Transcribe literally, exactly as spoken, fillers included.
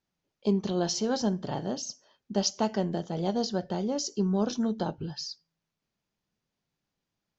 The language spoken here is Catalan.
Entre les seves entrades destaquen detallades batalles i morts notables.